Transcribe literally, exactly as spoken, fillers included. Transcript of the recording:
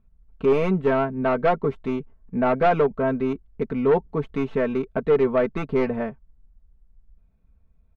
ਕੇਨ ਜਾਂ ਨਾਗਾ ਕੁਸ਼ਤੀ ਨਾਗਾ ਲੋਕਾਂ ਦੀ ਇੱਕ ਲੋਕ ਕੁਸ਼ਤੀ ਸ਼ੈਲੀ ਅਤੇ ਰਿਵਾਇਤੀ ਖੇਡ ਹੈ।